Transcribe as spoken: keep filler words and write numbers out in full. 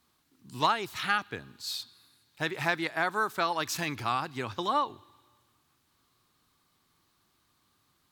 life happens. Have you, have you ever felt like saying, God, you know, hello?